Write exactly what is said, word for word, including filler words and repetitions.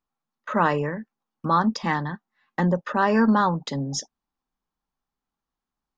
Pryor, Montana, and the Pryor Mountains.